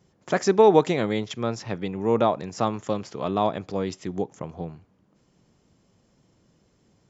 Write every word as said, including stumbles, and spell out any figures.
Flexible working arrangements have been rolled out in some firms to allow employees to work from home